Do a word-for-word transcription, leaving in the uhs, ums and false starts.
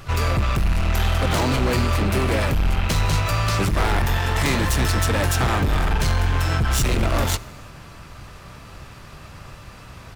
But the only way you can do that is by paying attention to that timeline, seeing the ups.